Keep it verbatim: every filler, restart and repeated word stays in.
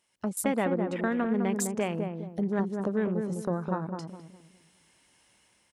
I said I would return on the next day, and left the room with a sore heart.